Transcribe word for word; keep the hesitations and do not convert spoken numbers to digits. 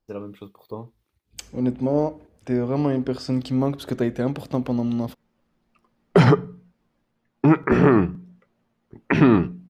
C'est la même chose pour toi? Honnêtement, t'es vraiment une personne qui me manque parce que t'as été important pendant mon enfance.